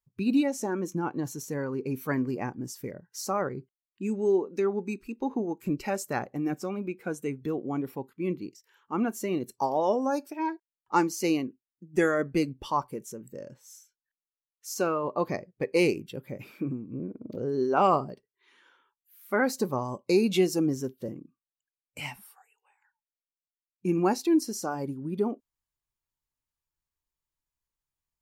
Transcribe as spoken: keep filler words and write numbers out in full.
B D S M is not necessarily a friendly atmosphere. Sorry. You will, there will be people who will contest that, and that's only because they've built wonderful communities. I'm not saying it's all like that. I'm saying there are big pockets of this. So, okay, but age, okay. Lord. First of all, ageism is a thing everywhere. In Western society, we don't